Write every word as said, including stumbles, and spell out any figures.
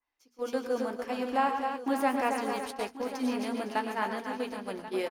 थिखौ लोगो मोनखायोब्ला मोजां गाज्रिनि फिथाइखौ दिनैनो मोनलांजानो लुबैदोंमोन बियो।